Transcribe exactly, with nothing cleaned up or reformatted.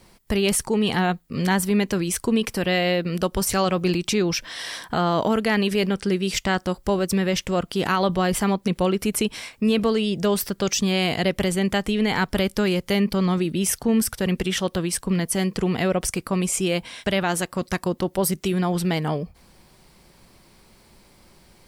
prieskumy a nazvime to výskumy, ktoré doposiaľ robili či už uh, orgány v jednotlivých štátoch, povedzme vé štyri, alebo aj samotní politici, neboli dostatočne reprezentatívne a preto je tento nový výskum, s ktorým prišlo to výskumné centrum Európskej komisie, pre vás ako takouto pozitívnou zmenou.